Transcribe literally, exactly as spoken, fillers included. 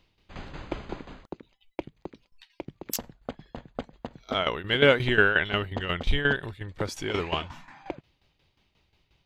Alright, we made it out here, and now we can go in here, and we can press the other one.